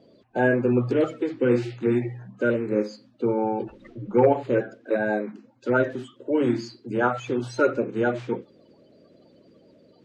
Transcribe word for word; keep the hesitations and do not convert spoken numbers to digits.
And the Matryoshka is basically telling us to go ahead and try to squeeze the actual setup, the actual